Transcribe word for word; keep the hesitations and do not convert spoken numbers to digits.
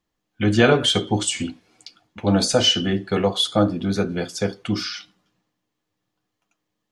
Le dialogue se poursuit, pour ne s'achever que lorsqu'un des deux adversaires touche.